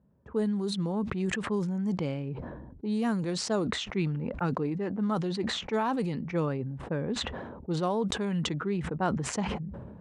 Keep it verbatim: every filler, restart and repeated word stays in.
Twin was more beautiful than the day, the younger so extremely ugly that the mother's extravagant joy in the first was all turned to grief about the second.